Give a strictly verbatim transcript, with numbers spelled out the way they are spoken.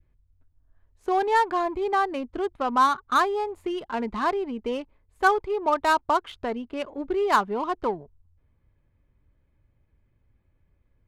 સોનિયા ગાંધીના નેતૃત્વમાં આઈએનસી અણધારી રીતે સૌથી મોટા પક્ષ તરીકે ઉભરી આવ્યો હતો.